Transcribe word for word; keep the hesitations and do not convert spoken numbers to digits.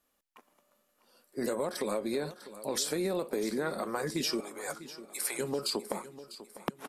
Llavors l'àvia els feia la paella amb all i julivert i feia un bon sopar.